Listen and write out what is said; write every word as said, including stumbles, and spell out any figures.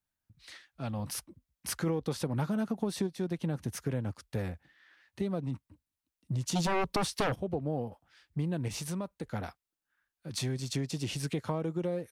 あのつ作ろうとしてもなかなかこう集中できなくて作れなくて、で今に日常としてはほぼもうみんな寝静まってからじゅうじじゅういちじ日付変わるぐらい